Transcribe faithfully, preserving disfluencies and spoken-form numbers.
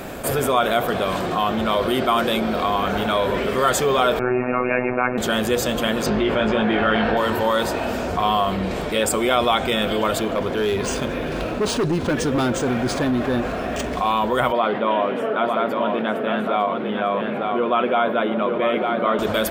It takes a lot of effort, though. Um, you know, rebounding. Um, you know, if we're gonna shoot a lot of three, you know, we gotta get back in transition. Transition defense is gonna be very important for us. Um, yeah, so we gotta lock in if we want to shoot a couple threes. What's the defensive mindset of this team, you think? Um, we're gonna have a lot of dogs. That's, that's the one thing that stands out. And, you know, there are a lot of guys that you know beg guards the best